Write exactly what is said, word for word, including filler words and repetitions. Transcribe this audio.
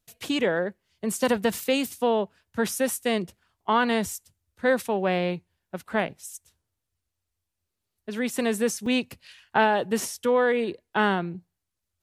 Peter instead of the faithful, persistent, honest, prayerful way of Christ. As recent as this week, uh, this story um,